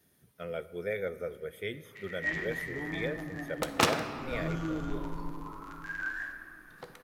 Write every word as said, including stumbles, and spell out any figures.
En les bodegues dels vaixells durant diversos dies sense menjar ni aigua.